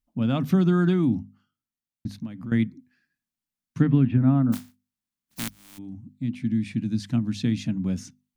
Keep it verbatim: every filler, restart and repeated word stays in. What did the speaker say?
without further ado, it's my great privilege and honor to introduce you to this conversation with